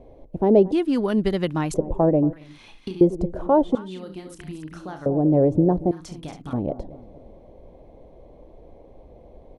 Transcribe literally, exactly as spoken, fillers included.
If I may give you one bit of advice at parting, it is to caution you against being clever when there is nothing to get by it.